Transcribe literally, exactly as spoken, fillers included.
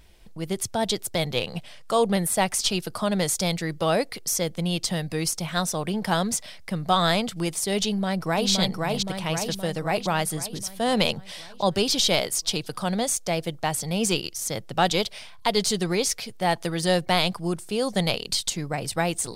with its budget spending. Goldman Sachs chief economist Andrew Boak said the near-term boost to household incomes, combined with surging migration, migration the case for further rate rises was firming, while BetaShares chief economist David Bassanese said the budget added to the risk that the Reserve Bank would feel the need to raise rates